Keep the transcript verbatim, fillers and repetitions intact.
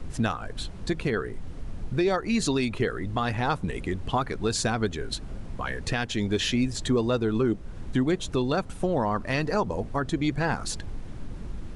Knives to carry. They are easily carried by half-naked, pocketless savages by attaching the sheaths to a leather loop through which the left forearm and elbow are to be passed.